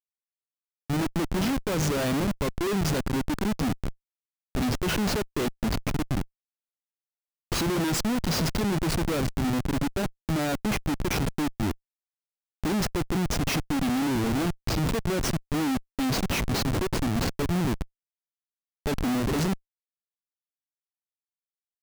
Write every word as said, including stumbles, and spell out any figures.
Не платежи по займам по коим закрытый кредит триста шестьдесят пять тысяч рублей. Всего на свете системы государственного кредита на тысяча девятьсот шестой год триста тридцать четыре миллиона семьсот двадцать девять тысяч восемьсот семьдесят один рубль. Таким образом,